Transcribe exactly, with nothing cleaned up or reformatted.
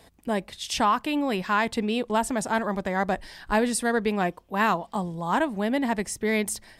like shockingly high to me. Last time I saw, I don't remember what they are, but I was just remember being like, wow, a lot of women have experienced